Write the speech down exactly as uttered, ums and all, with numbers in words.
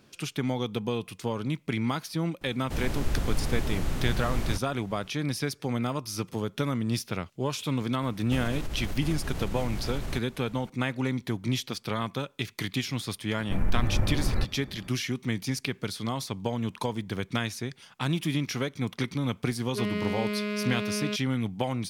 ще могат да бъдат отворени при максимум една трета от капацитета им. Театралните зали обаче не се споменават в заповедта на министъра. Лошата новина на деня е, че Видинската болница, където едно от най-големите огнища в страната, е в критично състояние. Там четиридесет и четири души от медицинския персонал са болни от ковид деветнайсет, а нито един човек не откликна на призива за доброволци. Смята се, че именно болницата